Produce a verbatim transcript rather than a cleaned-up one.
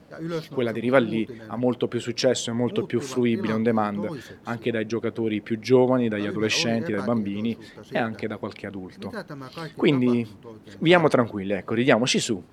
Quella deriva lì ha molto più successo, è molto più fruibile on demand anche dai giocatori più giovani, dagli adolescenti, dai bambini e anche da qualche adulto. Quindi viviamo tranquilli, ecco, ridiamoci su